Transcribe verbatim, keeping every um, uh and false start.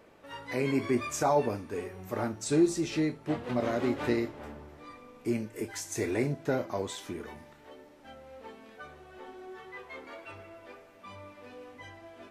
Eine bezaubernde französische Puppenrarität in exzellenter Ausführung.